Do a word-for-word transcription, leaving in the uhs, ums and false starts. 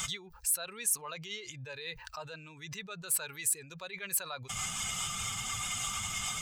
ಇವು ಸರ್ವಿಸ್ ಒಳಗೆಯೇ ಇದ್ದರೆ ಅದನ್ನು ವಿಧಿಬದ್ಧ ಸರ್ವಿಸ್ ಎಂದು ಪರಿಗಣಿಸಲಾಗುತ್ತದೆ.